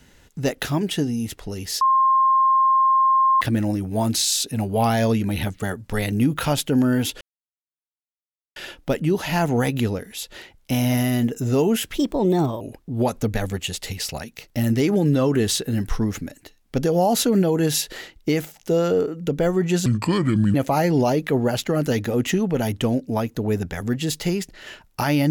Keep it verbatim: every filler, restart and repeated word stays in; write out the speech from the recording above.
that come to these places come in only once in a while. You might have brand new customers, but you'll have regulars. And those people know what the beverages taste like, and they will notice an improvement. But they'll also notice if the the beverage isn't good. I mean, if I like a restaurant that I go to, but I don't like the way the beverages taste, I end